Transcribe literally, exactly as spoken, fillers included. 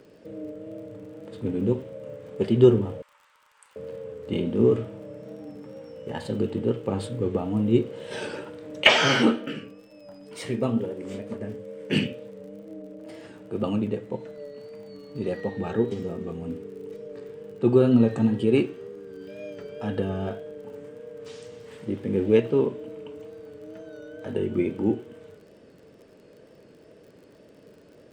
Gue duduk, gue tidur bang. Tidur, biasa gue tidur, pas gue bangun di Sri bang udah lagi ngelek badan. Gue bangun di Depok, di Depok baru udah bangun. Tuh gue ngeliat kanan kiri, ada di pinggir gue tuh ada ibu-ibu